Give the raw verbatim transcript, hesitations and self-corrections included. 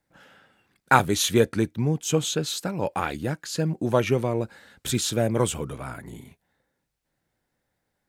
a vysvětlit mu, co se stalo a jak jsem uvažoval při svém rozhodování.